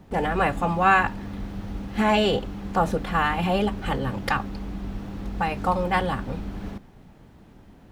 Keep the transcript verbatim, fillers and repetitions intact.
เดี๋ยวนะหมายความว่าให้ต่อสุดท้ายให้หันหลังกลับไปกล้องด้านหลัง